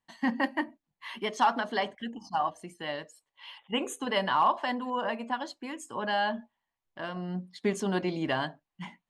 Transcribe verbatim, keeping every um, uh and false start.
Jetzt schaut man vielleicht kritischer auf sich selbst. Singst du denn auch, wenn du, äh, Gitarre spielst oder, ähm, spielst du nur die Lieder?